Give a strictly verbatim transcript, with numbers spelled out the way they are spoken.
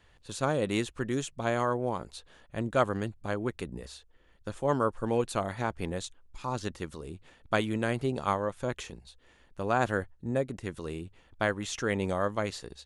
Society is produced by our wants, and government by wickedness. The former promotes our happiness positively by uniting our affections, the latter negatively by restraining our vices.